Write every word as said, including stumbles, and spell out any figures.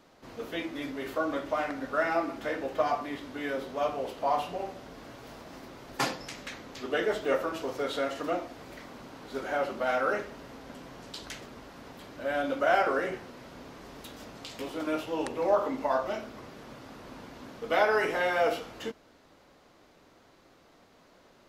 The feet need to be firmly planted in the ground. The tabletop needs to be as level as possible. The biggest difference with this instrument is it has a battery. And the battery goes in this little door compartment. The battery has two